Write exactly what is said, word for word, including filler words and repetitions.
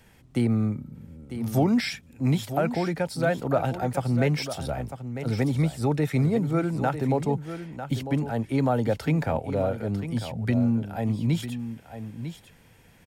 dem, dem Wunsch, nicht Alkoholiker zu sein oder halt einfach ein Mensch zu sein. Also wenn ich mich so definieren würde nach dem Motto, ich bin ein ehemaliger Trinker oder ich bin ein nicht